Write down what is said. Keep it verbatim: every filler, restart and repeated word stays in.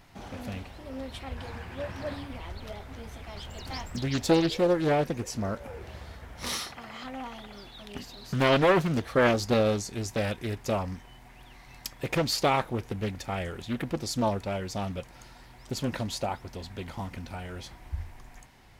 I think. I'm going to try to get it. What, what do you have? Do, I, do you think I should get that? The utility trailer? Yeah, I think it's smart. Uh, how do I understand? Now, another thing the Kraz does is that it um, it comes stock with the big tires. You can put the smaller tires on, but this one comes stock with those big honking tires.